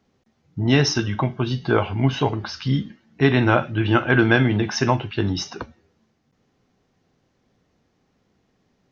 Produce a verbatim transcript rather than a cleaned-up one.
Nièce du compositeur Moussorgsky, Helena devient elle-même une excellente pianiste.